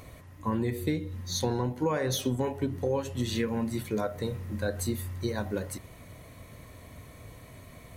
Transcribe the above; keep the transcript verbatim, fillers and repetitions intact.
En effet, son emploi est souvent plus proche du gérondif latin datif et ablatif.